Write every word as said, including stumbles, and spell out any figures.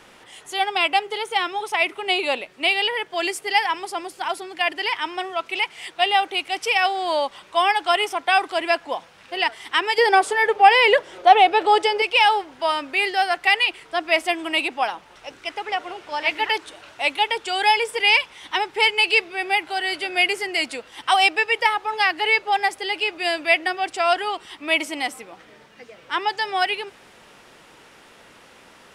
से जन मैडम थे से आमको साइड को नहीं गले नहीं गले पुलिस थे आम समस्त आउ समस्त काटिदेले आम मान रखिले कहले आ ठीक अच्छे आउ कौन कर सट आउट करवा कह है आम जो नर्सरी पलैलु तब एवं कहते कि आउ बिल दवा दरकार नहीं तुम पेसेंट को लेकिन पलाओ केतबे आपन कॉल एगारटा एगारटा चौरालीस रे आम फिर नहीं पेमेंट कर जो मेडिसिन देचु आ एबे भी तो आपन आगे भी फोन आसला कि बेड नंबर छः रु मेडिसिन आसो आम तो मरिक